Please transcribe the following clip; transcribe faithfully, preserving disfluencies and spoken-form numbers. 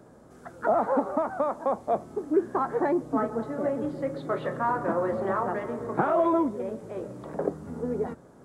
We thought Frank's flight two eighty-six for Chicago is now ready for Hallelujah. Hallelujah.